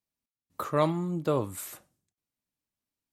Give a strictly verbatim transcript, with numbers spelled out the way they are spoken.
Crom Dubh